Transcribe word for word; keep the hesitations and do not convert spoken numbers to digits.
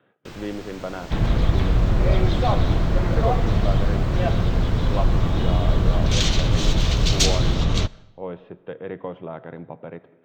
Nyt viimeisimpänä lapsi ja, ja vuosi olisi sitten erikoislääkärin paperit.